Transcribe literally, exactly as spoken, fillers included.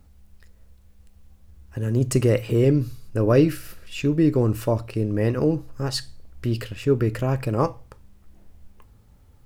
And I need to get home. The wife, she'll be going fucking mental. That's be, she'll be cracking up.